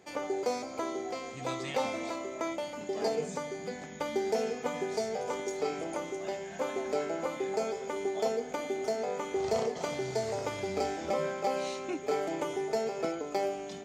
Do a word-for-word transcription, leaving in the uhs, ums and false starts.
He loves animals. He does.